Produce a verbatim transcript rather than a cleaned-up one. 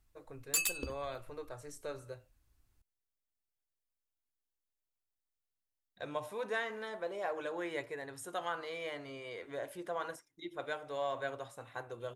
كونتيننتال اللي هو الفندق بتاع سي ستارز ده. المفروض يعني انها يبقى ليها اولويه كده يعني، بس طبعا ايه يعني، بيبقى في طبعا ناس كتير فبياخدوا اه بياخدوا احسن حد وبياخدوا